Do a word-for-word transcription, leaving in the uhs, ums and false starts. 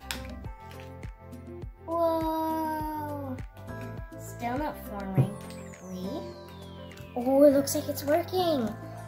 Whoa! Still not forming. Oh, it looks like it's working.